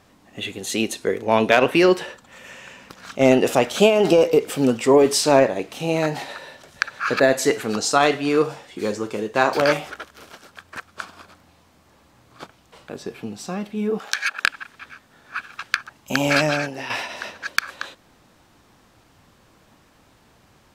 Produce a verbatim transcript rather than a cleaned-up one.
As you can see, it's a very long battlefield. And if I can get it from the droid side, I can. But that's it from the side view, if you guys look at it that way. That's it from the side view. And